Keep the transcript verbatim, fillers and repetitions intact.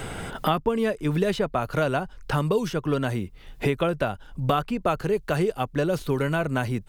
आपण या इवल्याशा पाखराला थांबवू शकलो नाही हे कळता बाकी पाखरे काही आपल्याला सोडणार नाहीत.